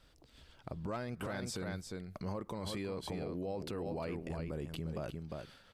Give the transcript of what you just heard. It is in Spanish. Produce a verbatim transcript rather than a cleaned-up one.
a Bryan Cranston, Cranston mejor conocido, conocido como Walter, Walter White, White en Breaking Bad. Bad.